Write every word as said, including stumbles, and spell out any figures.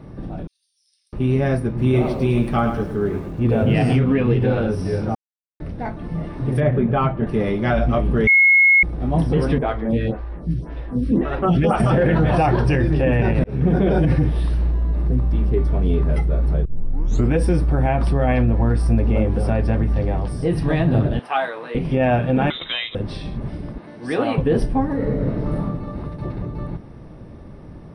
He has the P H D in Contra three. He does. Yeah, he really does. Yeah. Doctor K. Exactly, Doctor K. You gotta upgrade. I'm also Mister Doctor K. Doctor K. I think D K twenty-eight has that title. So this is perhaps where I am the worst in the game, besides everything else. It's random entirely. Yeah, and I... Really? So. This part?